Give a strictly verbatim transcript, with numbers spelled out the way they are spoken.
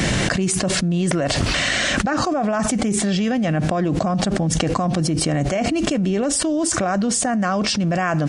Kristof Mizler. Bachova vlastita istraživanja na polju kontrapunske kompozicione tehnike bila su u skladu sa naučnim radom